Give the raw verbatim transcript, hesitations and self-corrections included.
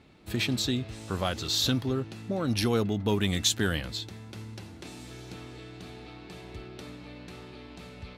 Efficiency provides a simpler, more enjoyable boating experience.